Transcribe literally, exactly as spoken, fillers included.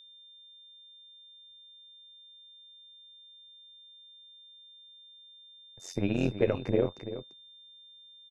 Sí, pero creo,